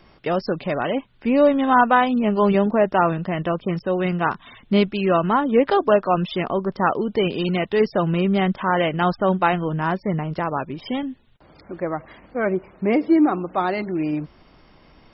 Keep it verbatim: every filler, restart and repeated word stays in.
ပြောဆိုခဲ့ပါတယ်။ ဗွီအိုအေ မြန်မာပိုင်းရန်ကုန်ရုံးခွဲတာဝန်ခံဒေါ်ခင်စိုးဝင်းကနေပြည်တော်မှာရွေးကောက်ပွဲကော်မရှင်ဥက္ကဋ္ဌဦးတင်အေးနဲ့တွေ့ဆုံမေးမြန်းထားတဲ့နောက်ဆုံးပိုင်းကိုနားဆင်နိုင်ကြပါပြီရှင်။ ဟုတ်ကဲ့ပါအဲ့တော့ဒီမဲစာရင်းမှာမပါတဲ့လူတွေ